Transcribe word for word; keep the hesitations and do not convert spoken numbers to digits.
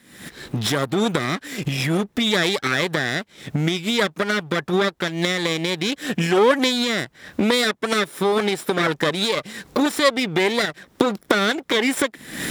जदूं दा U P I आए दा ऐ, मिगी अपना बटुआ कन्नै लैने दी लोड़ नेईं ऐ। में अपना फोन इस्तेमाल करियै कुसै बी बेल्लै भुगतान करी सक